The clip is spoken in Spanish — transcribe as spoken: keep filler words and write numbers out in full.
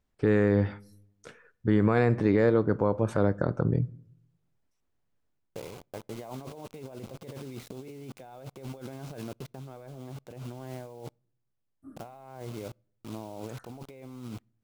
que vivimos en la intriga de lo que pueda pasar acá también. Exacto, ya uno como que igualito quiere vivir su vida y cada vez que vuelven a salir noticias nuevas es un estrés nuevo. Ay, Dios, no, es como que mm,